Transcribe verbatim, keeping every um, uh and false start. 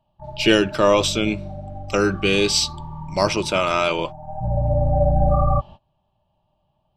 Jared Carlson, third base, Marshalltown, Iowa.